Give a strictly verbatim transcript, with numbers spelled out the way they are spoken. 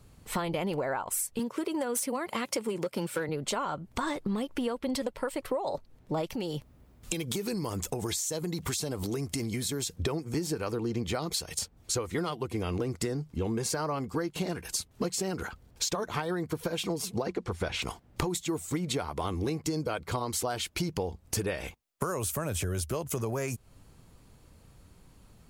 Find anywhere else, including those who aren't actively looking for a new job, but might be open to the perfect role, like me. In a given month, over seventy percent of LinkedIn users don't visit other leading job sites. So if you're not looking on LinkedIn, you'll miss out on great candidates, like Sandra. Start hiring professionals like a professional. Post your free job on linkedin.com slash people today. Burrow's furniture is built for the way...